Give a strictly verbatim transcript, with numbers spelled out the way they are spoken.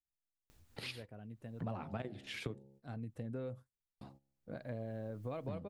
Pois é, cara, a Nintendo... Vai lá, vai, show. A Nintendo... É, bora, bora,